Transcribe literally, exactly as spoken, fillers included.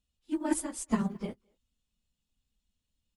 He was astounded.